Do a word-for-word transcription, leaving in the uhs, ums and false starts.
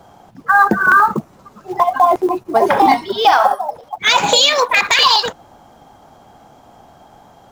Uhum. Você sabia? Aqui o papai, ele